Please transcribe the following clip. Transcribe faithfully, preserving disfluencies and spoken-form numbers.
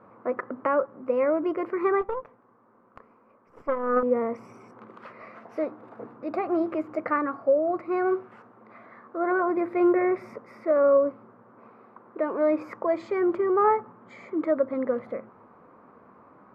like about there would be good for him, I think. So yes, so the technique is to kind of hold him a little bit with your fingers, so you don't really squish him too much until the pin goes through.